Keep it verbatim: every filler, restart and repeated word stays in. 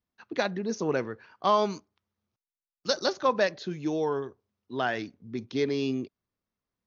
we got to do this or whatever. Um, let, let's go back to your like beginning